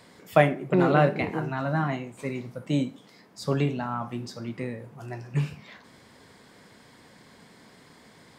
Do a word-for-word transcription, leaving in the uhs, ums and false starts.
Fine, இப்போ நல்லா இருக்கேன். அதனால தான் சரி இதை பற்றி சொல்லிடலாம் அப்படின்னு சொல்லிட்டு வந்தேன் நான்.